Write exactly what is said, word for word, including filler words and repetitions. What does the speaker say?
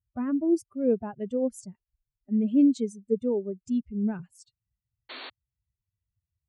Brambles grew about the doorstep, and the hinges of the door were deep in rust.